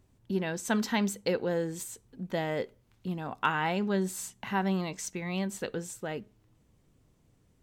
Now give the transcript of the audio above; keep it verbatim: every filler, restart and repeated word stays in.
you know, sometimes it was that, you know, I was having an experience that was like